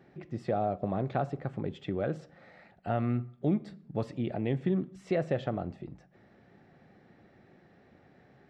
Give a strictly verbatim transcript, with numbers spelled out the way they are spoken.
Das ist ja ein Romanklassiker vom H G Wells. Ähm, und was ich an dem Film sehr, sehr charmant finde.